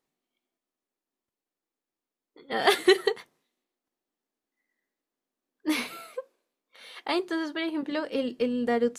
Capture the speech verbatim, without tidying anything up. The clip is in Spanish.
Ah, entonces, por ejemplo, el, el Darut